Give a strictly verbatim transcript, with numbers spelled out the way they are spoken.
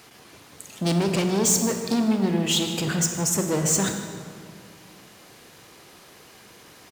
Les mécanismes immunologiques responsables de la sarcopenie